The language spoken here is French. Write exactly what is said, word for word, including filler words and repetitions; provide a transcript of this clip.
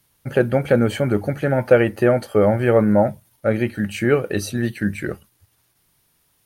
Complète donc la notion de complémentarité entre environnement, agriculture et sylviculture.